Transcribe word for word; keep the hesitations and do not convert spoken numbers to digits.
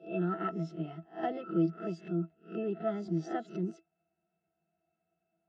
In our atmosphere, a liquid, crystal, gooey plasma substance